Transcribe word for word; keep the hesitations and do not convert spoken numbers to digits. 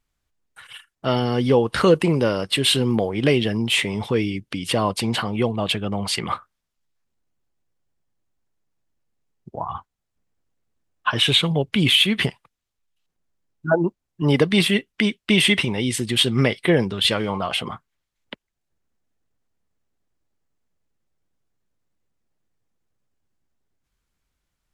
呃，有特定的，就是某一类人群会比较经常用到这个东西吗？哇，还是生活必需品？那你的必需必必需品的意思就是每个人都需要用到，是吗？